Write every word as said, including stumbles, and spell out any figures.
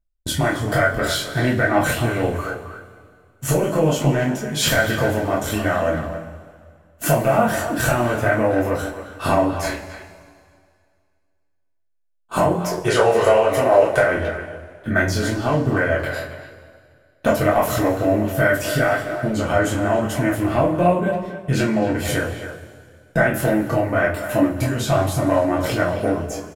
is Michael Kuipers en ik ben archeoloog. Voor de correspondent schrijf ik over materialen. Vandaag gaan we het hebben over hout. Hout is overal en van alle tijden. De mens is een houtbewerker. Dat we de afgelopen honderdvijftig jaar onze huizen nauwelijks meer van hout bouwden, is een modegril. Tijd voor een comeback van het duurzaamste bouwmateriaal ooit.